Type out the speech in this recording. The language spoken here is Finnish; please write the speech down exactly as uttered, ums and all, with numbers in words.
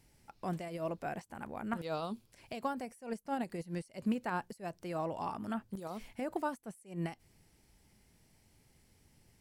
on teidän joulupöydässä tänä vuonna? Joo. Eikö anteeksi, se olisi toinen kysymys, että mitä syötte jouluaamuna? Joo. Ja joku vastasi sinne,